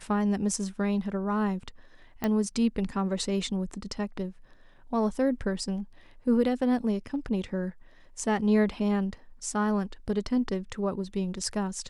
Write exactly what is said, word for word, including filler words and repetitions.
find that Missus Vrain had arrived, and was deep in conversation with the detective, while a third person, who had evidently accompanied her, sat near at hand, silent but attentive to what was being discussed.